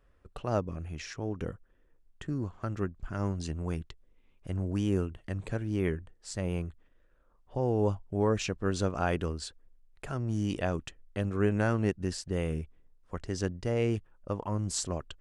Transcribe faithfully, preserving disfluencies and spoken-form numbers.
a club on his shoulder, two hundred pounds in weight, and wheeled and careered, saying, "Ho, worshippers of idols, come ye out, and renown it this day, for 'tis a day of onslaught